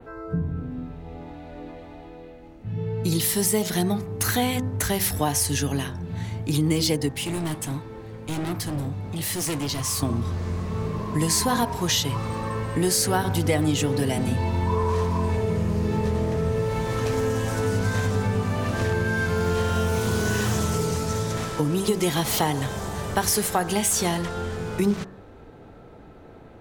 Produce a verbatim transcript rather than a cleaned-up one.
Il faisait vraiment très très froid ce jour-là. Il neigeait depuis le matin et maintenant il faisait déjà sombre. Le soir approchait, le soir du dernier jour de l'année. Au milieu des rafales, par ce froid glacial, une